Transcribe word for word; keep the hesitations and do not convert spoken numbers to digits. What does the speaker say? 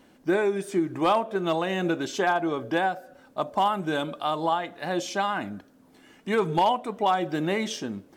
Those who dwelt in the land of the shadow of death, upon them a light has shined. You have multiplied the nation.